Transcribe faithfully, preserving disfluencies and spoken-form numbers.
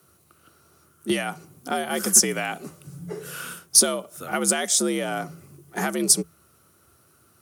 Yeah, I, I could see that. So I was actually uh, having some